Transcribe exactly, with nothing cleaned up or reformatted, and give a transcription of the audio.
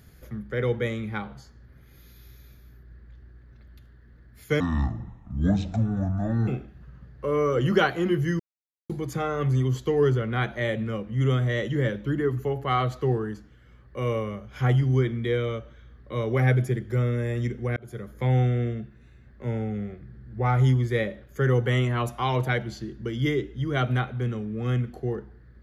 from Fred obeying house. Fed, what's going on? Uh, you got interviewed multiple times and your stories are not adding up. You done had you had three different four five stories. Uh, how you wasn't there? Uh, what happened to the gun? You, what happened to the phone? Um, why he was at Fred obeying house? All type of shit. But yet you have not been to one court